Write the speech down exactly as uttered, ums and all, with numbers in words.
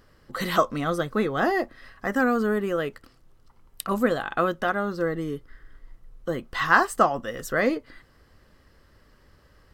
could help me. I was like, wait, what? I thought I was already like over that. I would thought I was already like past all this, right?